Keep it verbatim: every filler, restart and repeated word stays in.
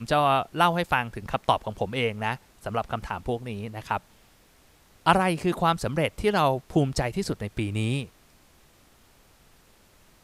ผมจะเล่าให้ฟังถึงคำตอบของผมเองนะสำหรับคำถามพวกนี้นะครับอะไรคือความสำเร็จที่เราภูมิใจที่สุดในปีนี้